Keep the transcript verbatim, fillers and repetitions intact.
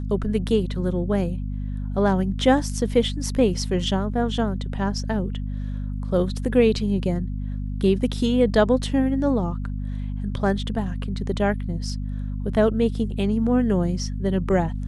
opened the gate a little way, allowing just sufficient space for Jean Valjean to pass out, closed the grating again, gave the key a double turn in the lock, and plunged back into the darkness, without making any more noise than a breath.